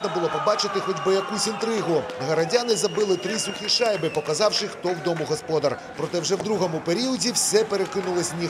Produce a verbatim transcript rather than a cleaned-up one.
Було побачити хоч би якусь інтригу. Городяни забили три сухі шайби, показавши, хто в дому господар. Проте вже в другому періоді все перекинулось ніг